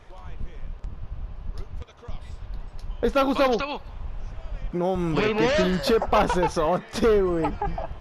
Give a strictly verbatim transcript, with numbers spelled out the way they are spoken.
Ahí está Gustavo. Gustavo. No, hombre, qué pinche pasesote, güey.